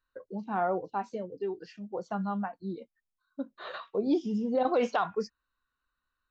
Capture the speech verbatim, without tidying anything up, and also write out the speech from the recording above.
我反而我发现我对我的生活相当满意，我一时之间会想不